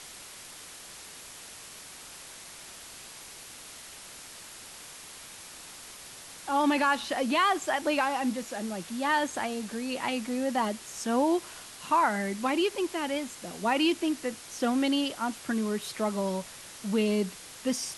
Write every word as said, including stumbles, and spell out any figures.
Oh my gosh, yes, like I, I'm just, I'm like, yes, I agree, I agree with that so hard. Why do you think that is, though? Why do you think that so many entrepreneurs struggle with this